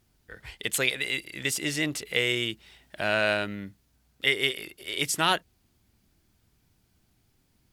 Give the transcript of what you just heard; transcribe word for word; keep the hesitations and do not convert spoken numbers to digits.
It's like it, this isn't a um, it, it, it's not